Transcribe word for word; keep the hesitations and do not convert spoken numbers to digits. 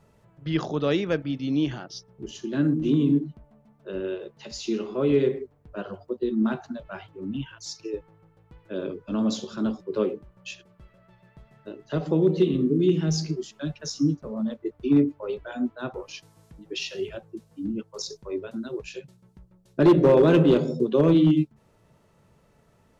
بی خدایی و بیدینی هست. اصولا دین تفسیرهای بر خود متن وحیانی هست که به نام سخن خدای میشه. تفاوت این روی هست که اصولا کسی میتونه به دین پایبند نباشه، یعنی به شریعت دینی خاص پایبند نباشه، ولی باور به خدایی